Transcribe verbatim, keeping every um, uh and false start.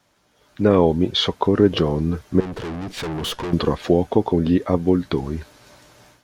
Naomi soccorre John mentre inizia uno scontro a fuoco con gli avvoltoi.